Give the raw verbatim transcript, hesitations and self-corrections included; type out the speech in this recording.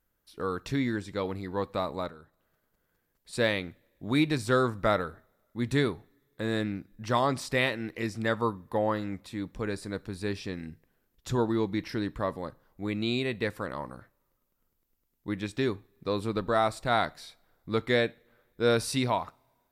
or two years ago when he wrote that letter saying, we deserve better. We do. And then John Stanton is never going to put us in a position to where we will be truly prevalent. We need a different owner. We just do. Those are the brass tacks. Look at the Seahawks.